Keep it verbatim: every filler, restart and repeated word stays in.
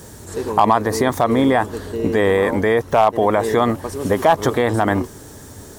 a más de cien familias de, de esta población de Cacho, que es lamentable.